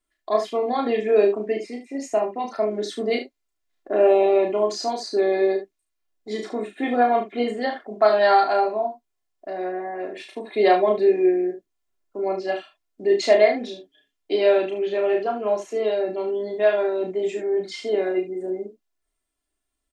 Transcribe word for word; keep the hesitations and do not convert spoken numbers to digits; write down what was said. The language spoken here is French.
En ce moment, les jeux euh, compétitifs, c'est un peu en train de me saouler, euh, dans le sens, euh, j'y trouve plus vraiment de plaisir comparé à, à avant. Euh, je trouve qu'il y a moins de, comment dire, de challenge. Et euh, donc, j'aimerais bien me lancer euh, dans l'univers euh, des jeux multi euh, avec des amis.